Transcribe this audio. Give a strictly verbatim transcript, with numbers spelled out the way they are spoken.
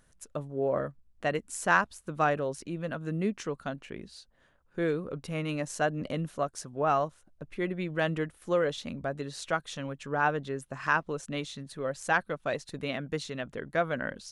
of war that it saps the vitals even of the neutral countries, who, obtaining a sudden influx of wealth, appear to be rendered flourishing by the destruction which ravages the hapless nations who are sacrificed to the ambition of their governors.